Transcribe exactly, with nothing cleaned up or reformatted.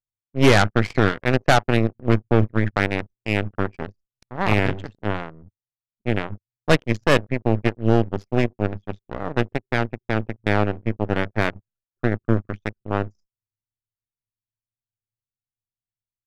Yeah, for sure. And it's happening with both refinance and purchase. Oh, and, um, you know, like you said, people get lulled to sleep when it's just, well, they tick down, tick down, tick down, and people that have had pre-approved for six months.